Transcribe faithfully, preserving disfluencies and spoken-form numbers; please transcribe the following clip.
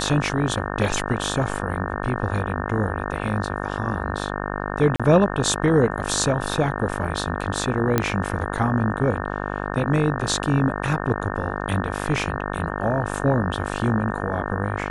centuries of desperate suffering the people had endured at the hands of the Hans, there developed a spirit of self-sacrifice and consideration for the common good that made the scheme applicable and efficient in all forms of human cooperation.